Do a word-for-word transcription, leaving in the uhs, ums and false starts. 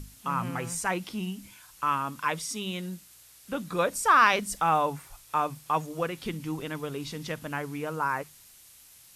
um, mm-hmm. my psyche. Um, I've seen the good sides of, of, of what it can do in a relationship. And I realized